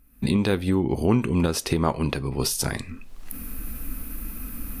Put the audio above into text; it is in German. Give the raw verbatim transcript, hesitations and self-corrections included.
Interview rund um das Thema Unterbewusstsein.